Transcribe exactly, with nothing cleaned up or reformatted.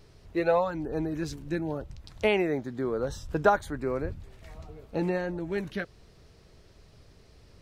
you know, and, and they just didn't want anything to do with us. The ducks were doing it. And then the wind kept